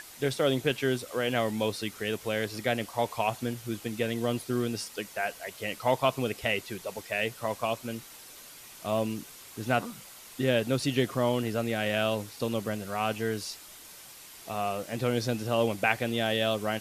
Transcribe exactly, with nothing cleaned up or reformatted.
their starting pitchers right now are mostly creative players. There's a guy named Carl Kaufman who's been getting runs through in this like that. I can't. Carl Kaufman with a K too, double K. Carl Kaufman. Um, there's not. Yeah, no C J Cron. He's on the I L. Still no Brendan Rodgers. Uh, Antonio Santatello went back on the I L. Ryan